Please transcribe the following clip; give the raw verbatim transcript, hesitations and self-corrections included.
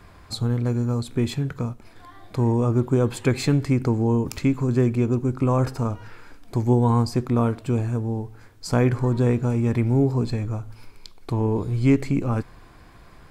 होने लगेगा उस पेशेंट का। तो अगर कोई ऑब्स्ट्रक्शन थी तो वो ठीक हो जाएगी, अगर कोई क्लॉट था तो वो वहाँ से क्लॉट जो है वो साइड हो जाएगा या रिमूव हो जाएगा। तो ये थी आज